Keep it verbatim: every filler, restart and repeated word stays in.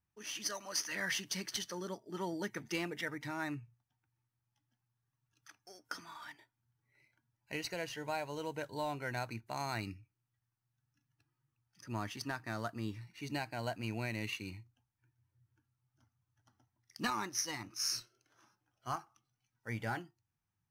Oh, she's almost there. She takes just a little little lick of damage every time. Oh, come on. I just gotta survive a little bit longer and I'll be fine. Come on, she's not gonna let me she's not gonna let me win, is she? Nonsense! Huh? Are you done?